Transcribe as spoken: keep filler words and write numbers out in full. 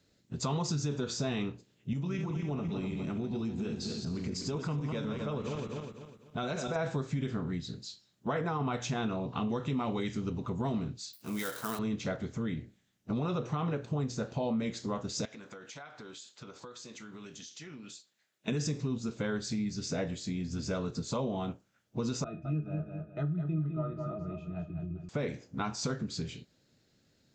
It's almost as if they're saying, you believe what you want to believe, and we'll believe this, and we can still come together in fellowship. Now, that's bad for a few different reasons. Right now on my channel, I'm working my way through the book of Romans, and we are currently in chapter three. And one of the prominent points that Paul makes throughout the second and third chapters to the first century religious Jews, and this includes the Pharisees, the Sadducees, the Zealots, and so on, was this idea that everything regarding salvation had to do with faith, not circumcision.